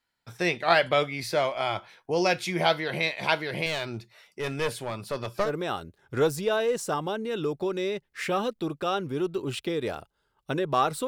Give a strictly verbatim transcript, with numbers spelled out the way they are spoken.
I think. All right, Bogey. So uh, we'll let you have your hand have your hand in this one. So the third. દરમિયાન રઝિયાએ સામાન્ય લોકોને શાહ તુર્કાન વિરુદ્ધ ઉશ્કેર્યા અને બારસો